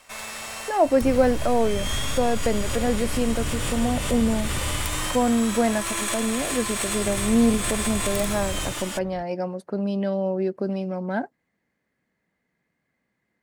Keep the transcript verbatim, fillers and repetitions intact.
No, pues igual, obvio, todo depende, pero yo siento que como uno con buena compañía, yo sí prefiero mil por ciento viajar acompañada, digamos, con mi novio, con mi mamá.